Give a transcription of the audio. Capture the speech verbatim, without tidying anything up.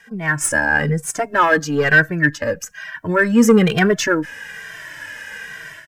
NASA and its technology at our fingertips, and we're using an amateur